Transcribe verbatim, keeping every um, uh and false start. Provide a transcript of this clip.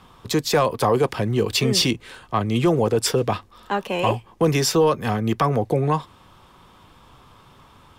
就叫找一个朋友亲戚、嗯、啊，你用我的车吧。OK。好，问题是说啊，你帮我供咯。